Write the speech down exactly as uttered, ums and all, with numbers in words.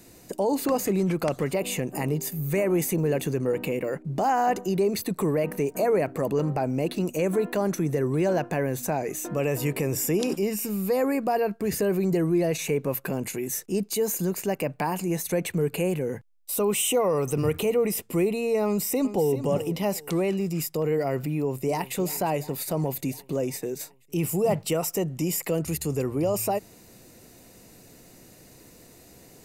Also a cylindrical projection, and it's very similar to the Mercator, but it aims to correct the area problem by making every country the real apparent size. But as you can see, it's very bad at preserving the real shape of countries. It just looks like a badly stretched Mercator. So sure, the Mercator is pretty um, simple, simple, but it has greatly distorted our view of the actual size of some of these places. If we adjusted these countries to the real size,